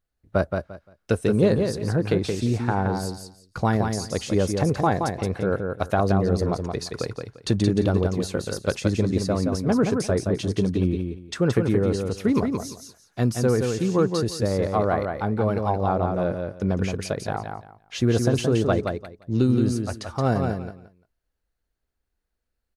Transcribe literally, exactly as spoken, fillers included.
But, but the thing the is, is, in her case, she has clients, like she has ten clients paying her a thousand euros a month, basically, to do the Done With You service. But she's going to be selling this membership site, which is going to be two hundred fifty euros for three months. And so if she were to say, all right, I'm going all out on the, the membership site now, she would essentially like lose a ton